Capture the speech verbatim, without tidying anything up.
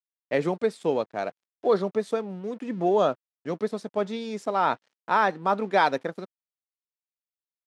É João Pessoa, cara. Pô, João Pessoa é muito de boa. João Pessoa você pode ir, sei lá, ah, de madrugada, quero fazer